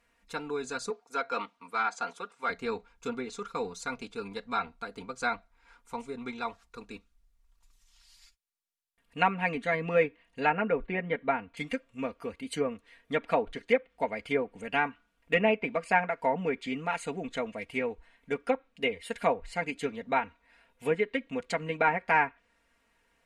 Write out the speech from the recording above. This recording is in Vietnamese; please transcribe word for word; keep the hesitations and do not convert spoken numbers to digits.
chăn nuôi gia súc, gia cầm và sản xuất vải thiều chuẩn bị xuất khẩu sang thị trường Nhật Bản tại tỉnh Bắc Giang. Phóng viên Minh Long thông tin. Năm hai không hai không là năm đầu tiên Nhật Bản chính thức mở cửa thị trường, nhập khẩu trực tiếp quả vải thiều của Việt Nam. Đến nay, tỉnh Bắc Giang đã có mười chín mã số vùng trồng vải thiều được cấp để xuất khẩu sang thị trường Nhật Bản với diện tích một trăm lẻ ba héc ta.